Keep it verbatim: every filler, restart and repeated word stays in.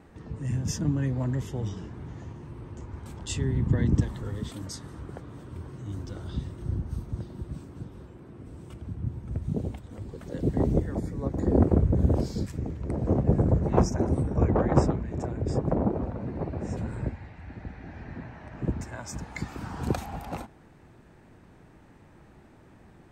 They have so many wonderful, cheery, bright decorations. And uh, I'll put that right here for luck. I've used that little library so many times. So, fantastic.